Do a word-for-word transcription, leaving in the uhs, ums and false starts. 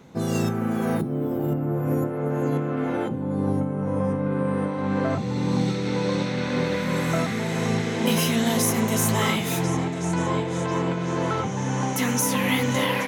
If you're lost in this life, don't surrender.